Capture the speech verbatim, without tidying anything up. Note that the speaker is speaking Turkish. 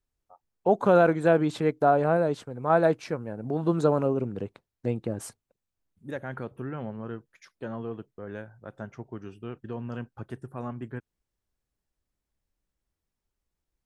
O kadar güzel bir içecek daha hala içmedim. Hala içiyorum yani. Bulduğum zaman alırım direkt. Denk gelsin. Bir de kanka hatırlıyorum, onları küçükken alıyorduk böyle. Zaten çok ucuzdu. Bir de onların paketi falan bir